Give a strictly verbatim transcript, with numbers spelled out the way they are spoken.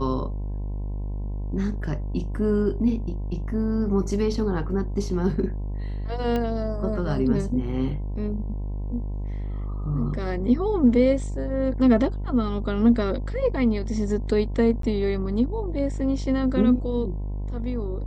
なんか行くね、い行くモチベーションがなくなってしまうことがありますね。うん。なんか日本ベース、なんかだからなのかな、なんか海外に私ずっといたいっていうよりも日本ベースにしながらこう旅を